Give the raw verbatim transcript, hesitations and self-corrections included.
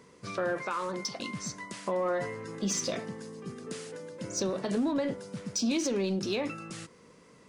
for Valentine's or Easter. So at the moment, to use a reindeer,